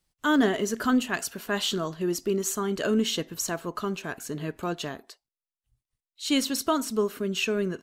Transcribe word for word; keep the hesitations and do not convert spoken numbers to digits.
Anna is a contracts professional who has been assigned ownership of several contracts in her project. She is responsible for ensuring that the